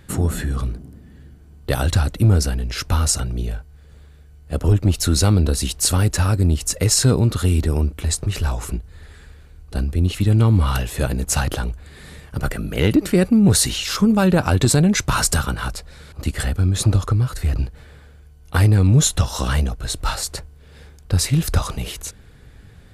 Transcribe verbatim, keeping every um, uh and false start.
vorführen. Der Alte hat immer seinen Spaß an mir. Er brüllt mich zusammen, dass ich zwei Tage nichts esse und rede und lässt mich laufen. Dann bin ich wieder normal für eine Zeit lang. Aber gemeldet werden muss ich, schon weil der Alte seinen Spaß daran hat. Und die Gräber müssen doch gemacht werden. Einer muss doch rein, ob es passt. Das hilft doch nichts.